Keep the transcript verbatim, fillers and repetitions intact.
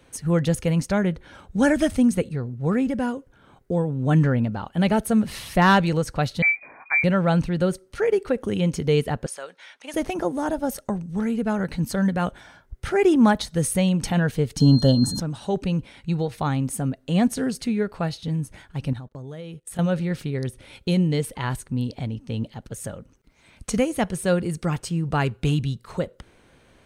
who are just getting started, what are the things that you're worried about or wondering about? And I got some fabulous questions. I'm going to run through those pretty quickly in today's episode because I think a lot of us are worried about or concerned about pretty much the same ten or fifteen things. And so I'm hoping you will find some answers to your questions. I can help allay some of your fears in this Ask Me Anything episode. Today's episode is brought to you by Baby Quip.